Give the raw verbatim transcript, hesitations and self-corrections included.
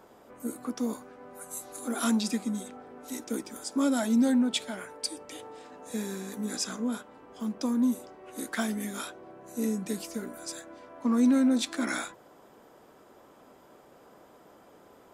ことを暗示的に説いています。まだ祈りの力について、えー、皆さんは本当に解明ができておりません。この祈りの力